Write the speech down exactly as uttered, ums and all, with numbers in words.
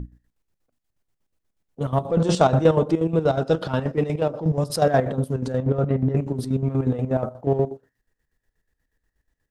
यहाँ पर जो शादियाँ होती हैं उनमें ज़्यादातर खाने पीने के आपको बहुत सारे आइटम्स मिल जाएंगे और इंडियन कुजीन में मिलेंगे आपको।